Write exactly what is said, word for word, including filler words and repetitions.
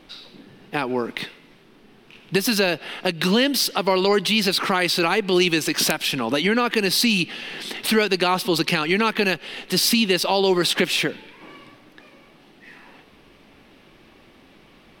at work. This is a, a glimpse of our Lord Jesus Christ that I believe is exceptional, that you're not going to see throughout the Gospels account. You're not going to, to see this all over Scripture.